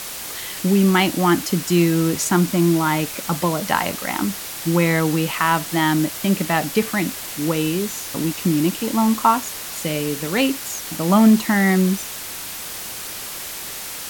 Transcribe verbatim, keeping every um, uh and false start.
we might want to do something like a bullet diagram, where we have them think about different ways that we communicate loan costs, say the rates, the loan terms,